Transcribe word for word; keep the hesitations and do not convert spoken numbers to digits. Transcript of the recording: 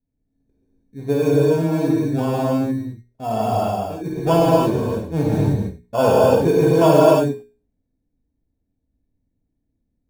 one, uh, one, uh,